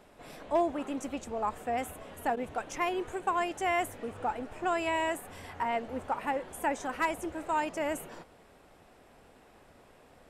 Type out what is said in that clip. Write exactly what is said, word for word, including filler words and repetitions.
all with individual offers. So we've got training providers, we've got employers, um, we've got ho social housing providers.